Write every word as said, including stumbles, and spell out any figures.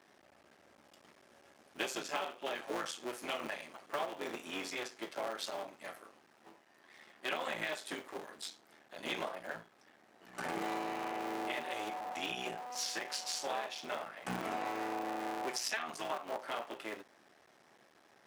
This is how to play Horse with No Name, probably the easiest guitar song ever. It only has two chords, an E minor and a D six slash nine, which sounds a lot more complicated.